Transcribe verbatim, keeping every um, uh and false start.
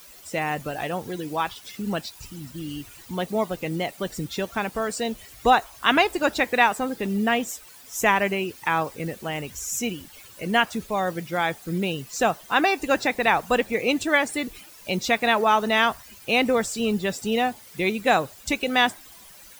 sad, but I don't really watch too much T V. I'm like more of like a Netflix and chill kind of person, but I might have to go check that out. Sounds like a nice Saturday out in Atlantic City and not too far of a drive for me. So I may have to go check that out. But if you're interested in checking out Wild and Out and or seeing Justina, there you go. Ticketmaster,